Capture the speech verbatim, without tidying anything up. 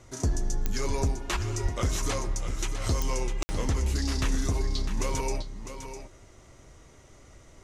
Yellow, iced out, hello, I'm the king of New York, mellow.